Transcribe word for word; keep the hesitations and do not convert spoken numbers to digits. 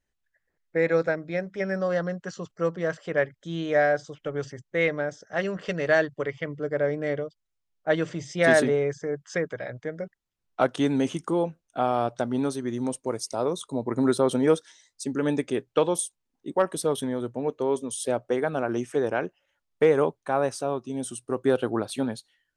pero también tienen obviamente sus propias jerarquías, sus propios sistemas. Hay un general, por ejemplo, de carabineros, hay Sí, sí. oficiales, etcétera, ¿entiendes? Aquí en México ah, también nos dividimos por estados, como por ejemplo Estados Unidos, simplemente que todos, igual que Estados Unidos, supongo, todos nos, se apegan a la ley federal, pero cada estado tiene sus propias regulaciones.